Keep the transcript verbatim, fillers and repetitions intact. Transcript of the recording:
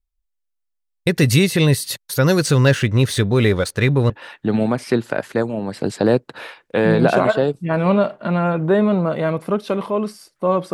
Эта деятельность становится в наши дни все более востребованной. لممثل في أفلام ومسلسلات آه، مش لا أنا عارف شايف يعني، وانا انا دايما ما يعني ما اتفرجتش عليه خالص طه